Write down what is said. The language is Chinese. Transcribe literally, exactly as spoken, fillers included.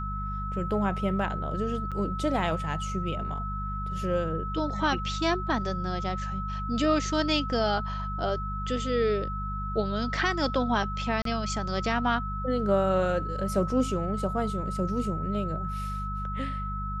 就是动画片版的，就是我这俩有啥区别吗？就是动画片版的哪吒传，你就是说那个呃，就是我们看那个动画片那种小哪吒吗？那个小猪熊、小浣熊、小猪熊那个。